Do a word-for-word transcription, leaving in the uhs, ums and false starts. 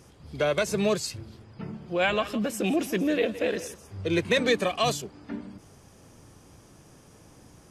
ده باسم مرسي. وايه علاقه باسم مرسي بمريم فارس؟ الاتنين بيترقصوا.